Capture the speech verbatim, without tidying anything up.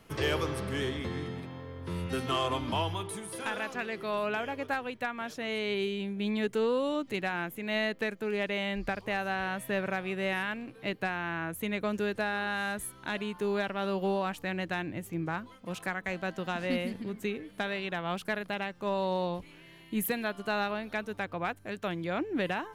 Heaven's Gate. There's not a moment to say. Arratsaleko laurak eta hogeita hamasei minutu, tira, zine tertuliaren tartea da Zebra bidean, eta zine kontuetaz aritu behar badugu aste honetan ezin ba, Oskarrak aipatu gabe utzi, eta begira ba, Oskarretarako izendatuta dagoen kantuetako bat, Elton John, bera?